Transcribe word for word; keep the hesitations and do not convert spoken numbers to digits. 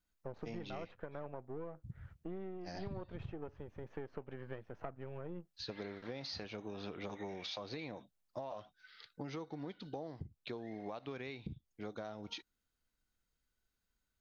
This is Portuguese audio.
Então Subnáutica, né, uma boa. E, é. e um outro estilo assim, sem ser sobrevivência, sabe um aí? Sobrevivência, jogo, jogo sozinho? Ó, um jogo muito bom que eu adorei jogar